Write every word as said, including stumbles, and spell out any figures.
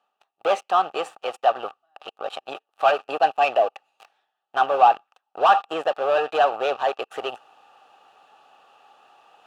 Based on this S W equation, you, for you can find out number one, what is the probability of wave height exceeding